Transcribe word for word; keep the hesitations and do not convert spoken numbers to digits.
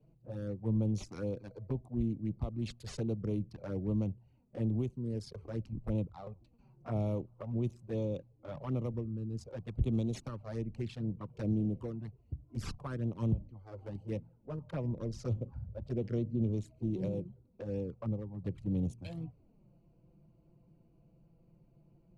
uh, women's uh, a book we, we published to celebrate uh, women. And with me, as rightly pointed out, uh, I'm with the uh, Honorable Minister, uh, Deputy Minister of Higher Education, Doctor Mimi Gondwe. It's quite an honor to have her here. Welcome also to the great university, uh, uh, Honorable Deputy Minister.